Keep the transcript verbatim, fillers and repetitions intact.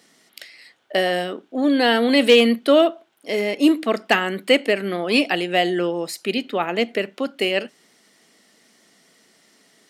eh, un, un evento eh, importante per noi a livello spirituale per poter